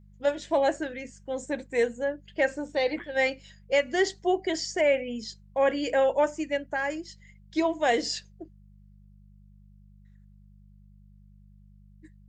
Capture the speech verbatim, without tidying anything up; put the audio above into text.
Vamos falar sobre isso com certeza, porque essa série também é das poucas séries ori- ocidentais que eu vejo.